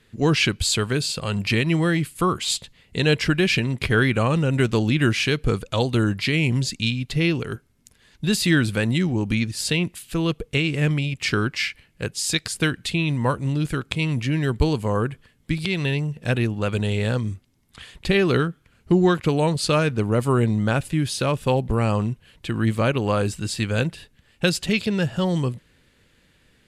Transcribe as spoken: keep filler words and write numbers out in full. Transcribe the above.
worship service on January first in a tradition carried on under the leadership of Elder James E. Taylor. This year's venue will be Saint Philip A M E Church at six thirteen Martin Luther King Junior Boulevard, beginning at eleven a.m. Taylor, who worked alongside the Reverend Matthew Southall Brown to revitalize this event, has taken the helm of